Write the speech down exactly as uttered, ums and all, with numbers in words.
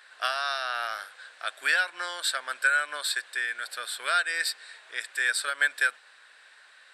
a, a cuidarnos, a mantenernos este, en nuestros hogares, este, solamente a